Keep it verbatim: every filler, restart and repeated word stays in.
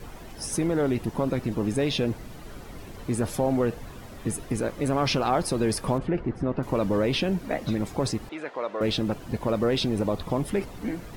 similarly to contact improvisation, is a form where is is a, is a martial art, so there is conflict. It's not a collaboration. Right. I mean, of course, it is a collaboration, but the collaboration is about conflict. Mm.